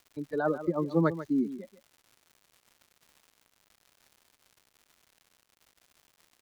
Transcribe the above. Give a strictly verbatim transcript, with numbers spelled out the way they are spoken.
ممكن تلعبها في أنظمة كتير يعني.